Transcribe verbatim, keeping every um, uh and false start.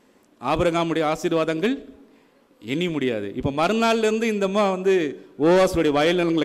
ஆபிரகாமுடைய ஆசீர்வாதங்கள் எண்ணி முடியாது. இப்போ மறுநாள்லேருந்து இந்த அம்மா வந்து ஓவாசுடைய வயல் நிலங்களை